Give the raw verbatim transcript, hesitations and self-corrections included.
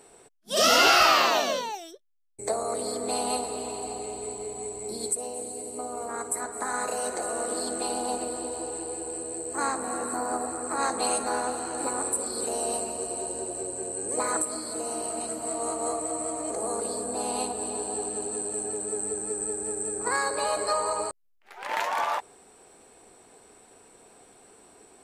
예! 도리메 이제 모아타 파레 도리메 아메노 아메노 라티레 라티레노 도리메 아메노